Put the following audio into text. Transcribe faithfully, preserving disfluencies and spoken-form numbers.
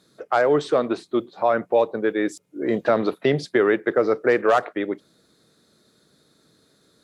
I also understood how important it is in terms of team spirit because I played rugby, which